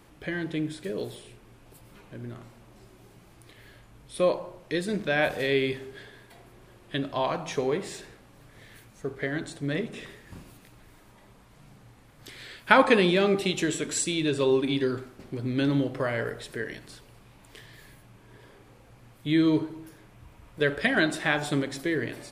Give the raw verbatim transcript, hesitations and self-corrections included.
parenting skills. Maybe not. So isn't that a an odd choice for parents to make? How can a young teacher succeed as a leader with minimal prior experience? You, their parents have some experience.